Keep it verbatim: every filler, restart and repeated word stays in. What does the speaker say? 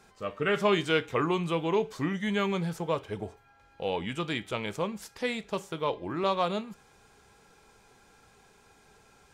자, 그래서 이제 결론적으로 불균형은 해소가 되고 어, 유저들 입장에선 스테이터스가 올라가는